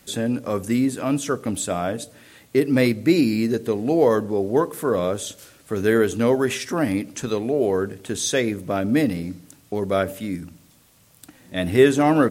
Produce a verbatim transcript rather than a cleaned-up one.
of these uncircumcised, it may be that the Lord will work for us, for there is no restraint to the Lord to save by many or by few. And his arm